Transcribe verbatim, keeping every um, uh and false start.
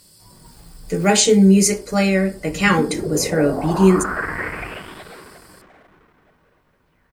The Russian music player, the Count, was her obedient